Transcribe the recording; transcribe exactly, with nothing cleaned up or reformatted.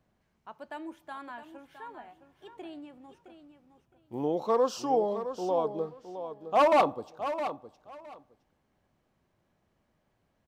А потому что она шершавая и трение в ножку. Ну хорошо, ну, хорошо, ладно, ладно. А лампочка, а лампочка, а лампочка.